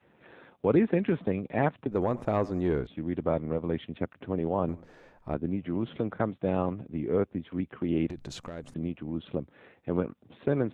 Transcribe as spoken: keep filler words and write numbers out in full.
What is interesting, after the one thousand years, you read about in Revelation chapter twenty-one, uh, the New Jerusalem comes down, the earth is recreated, describes the New Jerusalem. And when sin and